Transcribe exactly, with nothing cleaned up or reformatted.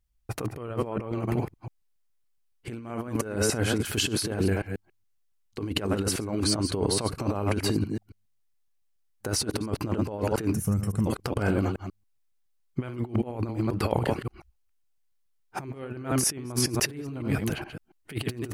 att börja vardagarna på. Hilmar var inte särskilt förtjust i heller. De gick alldeles för långsamt och saknade all rutin. Dessutom öppnade badet inte förrän klockan åtta på helgerna. Vem vill gå och bada med på dagen? Han började med att simma sin trehundra meter, vilket inte